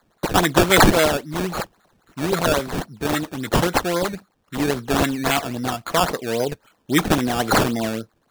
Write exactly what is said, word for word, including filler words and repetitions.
kind of give us, uh, you, you have been in the church world, you have been now in the nonprofit world. We kind of now have a similar